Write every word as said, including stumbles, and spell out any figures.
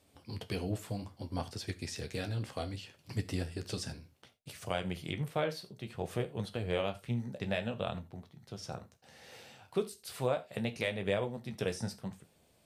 und Berufung und mache das wirklich sehr gerne und freue mich, mit dir hier zu sein. Ich freue mich ebenfalls und ich hoffe, unsere Hörer finden den einen oder anderen Punkt interessant. Kurz zuvor eine kleine Werbung und Interessenskonflikt.